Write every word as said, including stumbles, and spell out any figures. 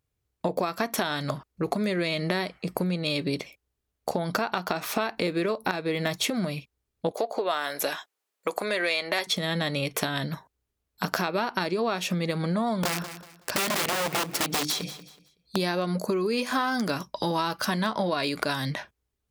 okwa kataano rukumi rwenda ikumi n'ebiri konka akafa ebiro abiri na kimwe okw'okubanza rukumi rwenda kinaana n'etaano akaba ari owashomire munonga kandi ari omuby'obutegyeki yaaba mukuru w'ihanga owa kana owa Uganda.